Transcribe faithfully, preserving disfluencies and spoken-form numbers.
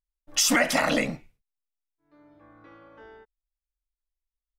Schmetterling!